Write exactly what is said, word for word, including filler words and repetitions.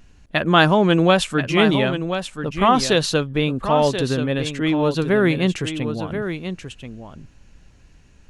At my home in West Virginia, in West Virginia the process of being called to the ministry was a very interesting one.